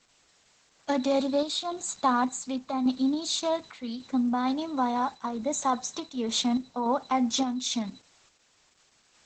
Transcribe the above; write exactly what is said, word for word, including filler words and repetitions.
A derivation starts with an initial tree combining via either substitution or adjunction.